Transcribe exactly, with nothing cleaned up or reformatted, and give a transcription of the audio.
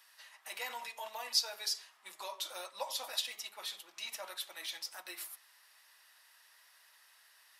Again, on the online service, we've got uh, lots of S J T questions with detailed explanations and a